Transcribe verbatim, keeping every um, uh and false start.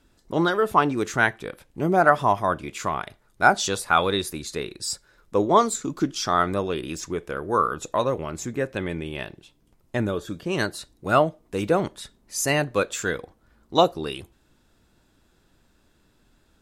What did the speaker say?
They'll never find you attractive, no matter how hard you try. That's just how it is these days. The ones who could charm the ladies with their words are the ones who get them in the end. And those who can't, well, they don't. Sad but true. Luckily,